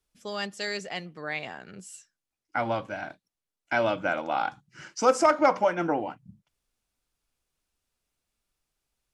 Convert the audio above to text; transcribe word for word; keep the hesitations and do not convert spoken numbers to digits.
influencers and brands. I love that. I love that a lot. So let's talk about point number one.